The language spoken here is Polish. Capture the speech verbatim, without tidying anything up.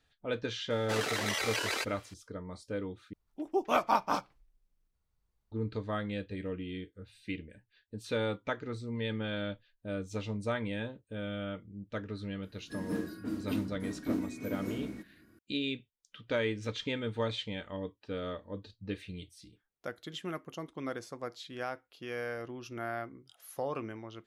ale też e, pewien proces pracy Scrum Masterów i gruntowanie tej roli w firmie. Więc e, tak rozumiemy e, zarządzanie, e, tak rozumiemy też to zarządzanie Scrum Masterami i tutaj zaczniemy właśnie od, e, od definicji. Tak, chcieliśmy na początku narysować, jakie różne formy może